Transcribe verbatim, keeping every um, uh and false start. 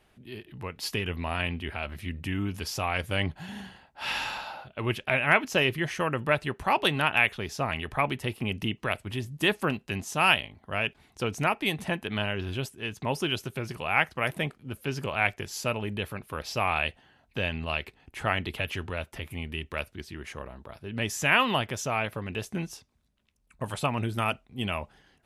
what state of mind you have if you do the sigh thing. Which I would say if you're short of breath, you're probably not actually sighing. You're probably taking a deep breath, which is different than sighing, right? So it's not the intent that matters. It's just it's mostly just the physical act. But I think the physical act is subtly different for a sigh than like trying to catch your breath, taking a deep breath because you were short on breath. It may sound like a sigh from a distance, or for someone who's not, you know,